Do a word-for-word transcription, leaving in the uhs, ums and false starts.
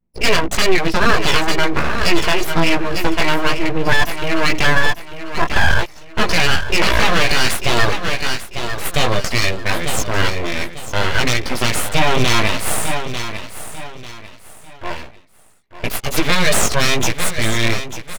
you know, ten years on, I remember in high school it was something I wanted to be last year, like, uh, okay, okay, you know, I like I still, still attend very strongly. Uh, I mean, because I still notice. It's, it's a very strange experience.